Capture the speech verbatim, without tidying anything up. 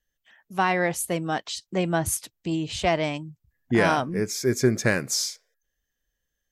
virus they much they must be shedding. Yeah, um, it's it's intense.